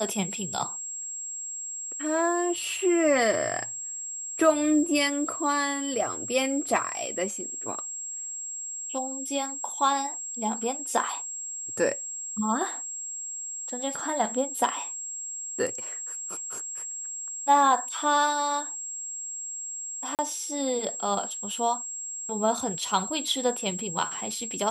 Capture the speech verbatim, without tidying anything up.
的甜品呢？它是中间宽，两边窄的形状。中间宽，两边窄对啊？中间宽，两边窄，对，那它它是呃怎么说？我们很常会吃的甜品吗？还是比较